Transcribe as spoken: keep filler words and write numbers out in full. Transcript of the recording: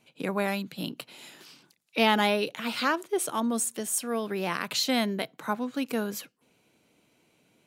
You're wearing pink. And I, I have this almost visceral reaction that probably goes